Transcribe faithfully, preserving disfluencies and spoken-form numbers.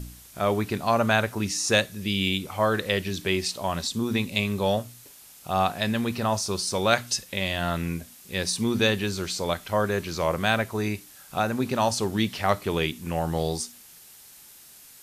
Uh, we can automatically set the hard edges based on a smoothing angle, uh, and then we can also select and uh, smooth edges or select hard edges automatically. Uh, then we can also recalculate normals